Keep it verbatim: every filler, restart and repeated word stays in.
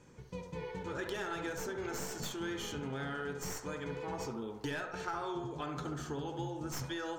But again, I guess I'm in a situation where it's, like, impossible. Get how uncontrollable this feels?